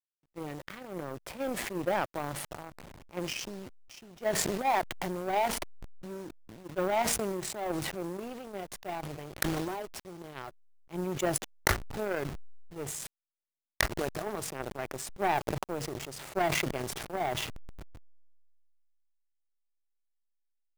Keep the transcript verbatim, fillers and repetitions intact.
been, I don't know, ten feet up off, uh, and she she just leapt, and the last you, the last thing you saw was her leaving that scaffolding, and the lights went out, and you just heard this, what almost sounded like a sprat, but of course it was just flesh against flesh.